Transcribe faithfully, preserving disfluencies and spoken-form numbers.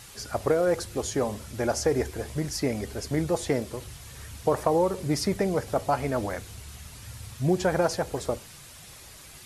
a prueba de explosión de las series tres mil cien y tres mil doscientos, por favor visiten nuestra página web. Muchas gracias por su atención.